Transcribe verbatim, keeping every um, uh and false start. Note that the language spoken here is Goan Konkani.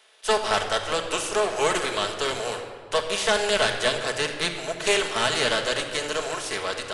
जो भारतातलो दुसरो व्हड विमानतळ म्हूण तो ईशान्य राज्यां खातीर एक मुखेल म्हाल येरादारी केंद्र म्हूण सेवा दिता.